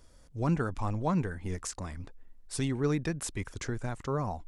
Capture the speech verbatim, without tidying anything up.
"Wonder upon wonder!" he exclaimed. "So you really did speak the truth after all."